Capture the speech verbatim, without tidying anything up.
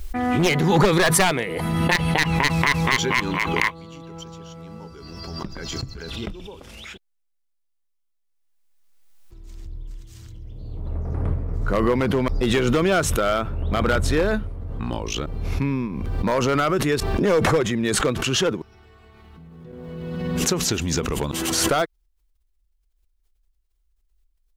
Niedługo wracamy. Że on to widzi, to przecież nie mogę mu pomagać wbrew jego woli. Kogo my tu ma... Idziesz do miasta? Mam rację? Może. Hmm, może nawet jest... Nie obchodzi mnie, skąd przyszedł. Co chcesz mi zaproponować? Tak.